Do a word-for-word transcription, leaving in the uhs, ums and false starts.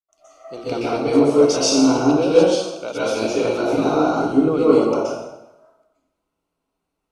El cambio fue Chasing Antlers tras vencer en la final a Yulo y Iwata.